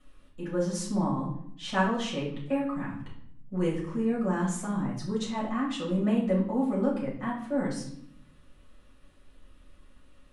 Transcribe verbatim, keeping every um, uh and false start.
It was a small, shuttle-shaped aircraft, with clear glass sides which had actually made them overlook it at first.